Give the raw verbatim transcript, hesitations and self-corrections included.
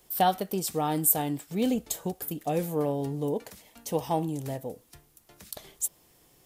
felt that these rhinestones really took the overall look to a whole new level.